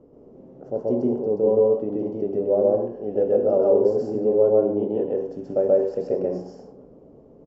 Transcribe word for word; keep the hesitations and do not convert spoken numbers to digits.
fourteen October twenty twenty-one, eleven hours, zero one minute and fifty-five seconds.